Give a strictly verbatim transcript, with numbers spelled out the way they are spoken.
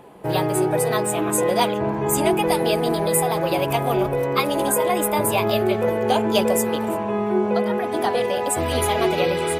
y antes el personal sea más saludable, sino que también minimiza la huella de carbono al minimizar la distancia entre el productor y el consumidor. Otra práctica verde es utilizar materiales reciclados.